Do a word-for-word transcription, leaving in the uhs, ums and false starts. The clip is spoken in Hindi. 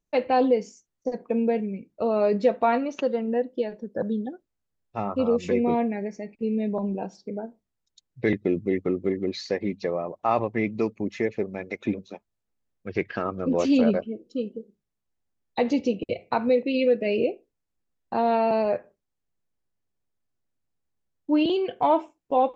पैतालीस सितंबर में अ, जापान ने सरेंडर किया था तभी ना। हाँ हाँ हिरोशिमा बिल्कुल। और नागासाकी में बॉम्ब ब्लास्ट के बाद। बिल्कुल बिल्कुल बिल्कुल सही जवाब। आप अभी एक दो पूछिए फिर मैं निकलूंगा, मुझे काम है बहुत सारा। ठीक है ठीक है। अच्छा ठीक है, आप मेरे को ये बताइए, क्वीन ऑफ पॉप